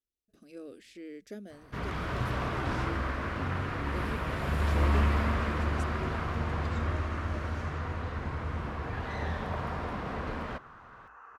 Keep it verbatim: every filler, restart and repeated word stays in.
朋友是专门对